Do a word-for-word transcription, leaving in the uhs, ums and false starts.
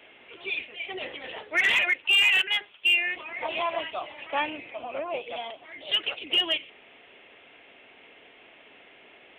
Jesus, come here, give me that. We're, we're scared. I'm not scared. Oh, yeah, let's go. Son, do it. So can you do it?